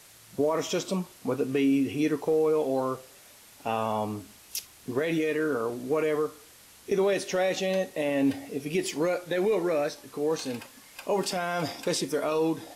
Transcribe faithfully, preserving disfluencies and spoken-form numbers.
water system, whether it be heater coil or um, radiator or whatever. Either way, it's trash in it, and if it gets rust, they will rust, of course, and over time, especially if they're old,